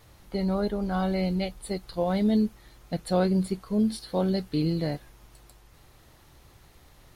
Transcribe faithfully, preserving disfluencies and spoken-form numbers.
Wenn neuronale Netze träumen, erzeugen sie kunstvolle Bilder.